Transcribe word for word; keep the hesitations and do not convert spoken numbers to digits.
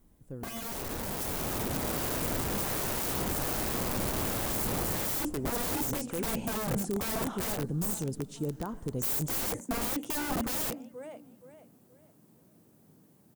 third. For the measures which she adopted against